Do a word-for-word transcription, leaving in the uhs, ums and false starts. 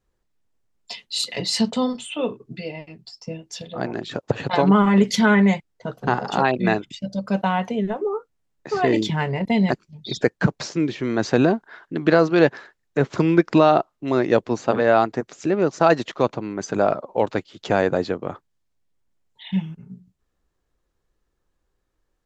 Ş- şatomsu bir evdi diye Aynen hatırlıyorum. şato, Yani şatom. malikane Ha, tadında. Çok büyük aynen bir şato kadar değil ama şey malikane denebilir. işte kapısını düşün mesela. Hani biraz böyle e, fındıkla mı yapılsa veya Antep fıstığıyla mı yoksa sadece çikolata mı mesela oradaki hikayede acaba? Hmm.